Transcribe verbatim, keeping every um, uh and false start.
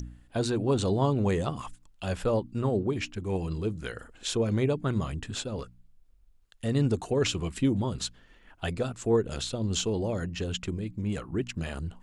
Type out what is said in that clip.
As it was a long way off, I felt no wish to go and live there, so I made up my mind to sell it. And in the course of a few months, I got for it a sum so large as to make me a rich man